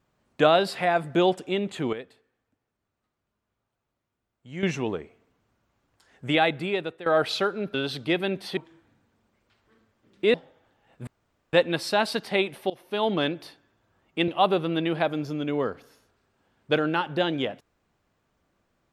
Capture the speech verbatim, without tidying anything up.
does have built into it, usually, the idea that there are certain things given to it that necessitate fulfillment in other than the new heavens and the new earth, that are not done yet.